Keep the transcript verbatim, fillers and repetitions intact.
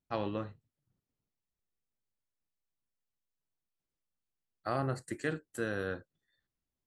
اه والله. اه انا افتكرت،